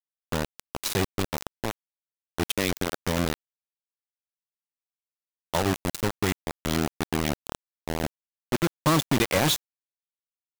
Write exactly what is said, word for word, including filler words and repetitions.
Always been so grateful for you for doing it. It just prompts me to ask